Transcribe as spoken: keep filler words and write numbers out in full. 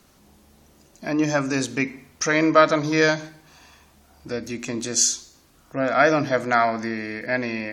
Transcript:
And you have this big print button here that you can just, right, I don't have now the any